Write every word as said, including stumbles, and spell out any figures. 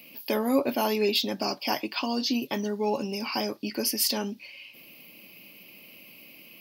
thorough evaluation of bobcat ecology and their role in the Ohio ecosystem,